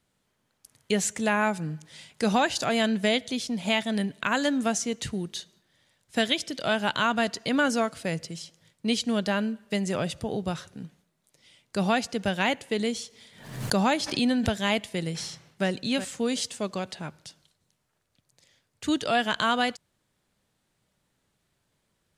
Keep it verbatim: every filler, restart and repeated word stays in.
Ihr Sklaven, gehorcht euren weltlichen Herren in allem, was ihr tut. Verrichtet eure Arbeit immer sorgfältig, nicht nur dann, wenn sie euch beobachten. Gehorcht ihr bereitwillig, gehorcht ihnen bereitwillig, weil ihr Furcht vor Gott habt. Tut eure Arbeit